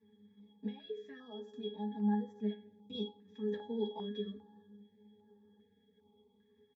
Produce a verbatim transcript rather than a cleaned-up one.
Mary fell asleep on her mother's lap, beat from the whole ordeal.